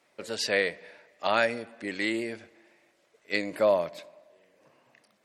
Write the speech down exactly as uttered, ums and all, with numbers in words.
to say, I believe in God.